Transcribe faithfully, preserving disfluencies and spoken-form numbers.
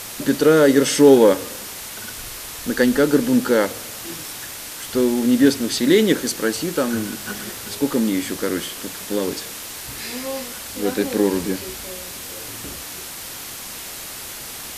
Петра Ершова на конька-горбунка, что в небесных селениях, и спроси там, сколько мне еще, короче, тут плавать в этой проруби.